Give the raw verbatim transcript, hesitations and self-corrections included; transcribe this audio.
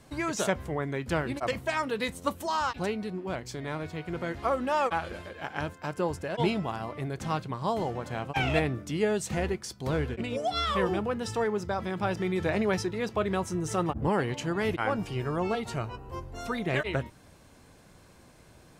User. Except for when they don't. You know, they found it, it's the fly! Plane didn't work, so now they're taking a boat. Oh no! Uh, uh, Abdul's dead. Oh. Meanwhile, in the Taj Mahal or whatever, and then Dio's head exploded. I mean, hey, remember when the story was about vampires? Me neither. Anyway, so Dio's body melts in the sunlight. Mario to radio. One funeral later. Three days. But